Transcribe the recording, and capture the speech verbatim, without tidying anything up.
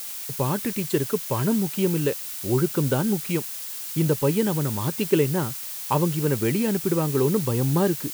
பாட்டு டீச்சருக்கு பணம் முக்கியம் இல்ல, ஒழுக்கம் தான் முக்கியம். இந்த பையன் அவன மாத்திக்கலைன்னா அவங்க இவன வெளிய அனுப்பிடுவாங்களோன்னு பயமா இருக்கு.